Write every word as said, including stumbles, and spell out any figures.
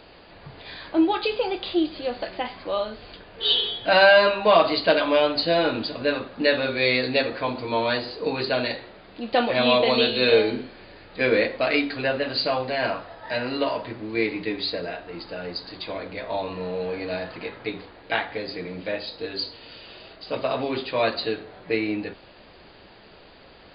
And what do you think the key to your success was? Um, well, I've just done it on my own terms. I've never, never really, never compromised. Always done it. You've done what how you I want to do, do it. But equally, I've never sold out. And a lot of people really do sell out these days to try and get on, or you know, have to get big backers and investors. Stuff that I've always tried to be in the